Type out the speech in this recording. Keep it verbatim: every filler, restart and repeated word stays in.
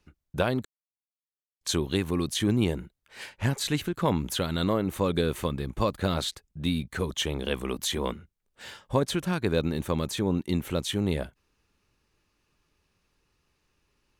dein zu revolutionieren. Herzlich willkommen zu einer neuen Folge von dem Podcast Die Coaching-Revolution. Heutzutage werden Informationen inflationär.